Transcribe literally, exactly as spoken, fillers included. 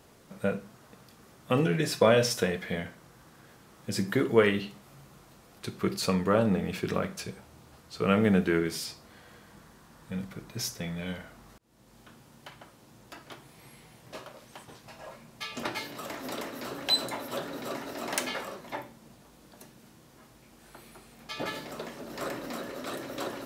that under this bias tape here is a good way to put some branding if you'd like to. So what I'm going to do is I'm going to put this thing there.